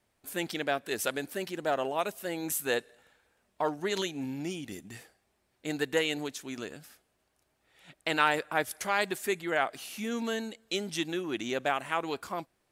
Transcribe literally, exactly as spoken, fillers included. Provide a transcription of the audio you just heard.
thinking about this. I've been thinking about a lot of things that are really needed in the day in which we live. And I, I've tried to figure out human ingenuity about how to accomplish